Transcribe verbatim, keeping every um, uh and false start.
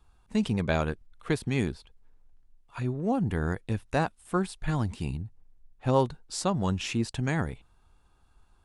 Thinking about it, Chris mused, I wonder if that first palanquin held someone she's to marry.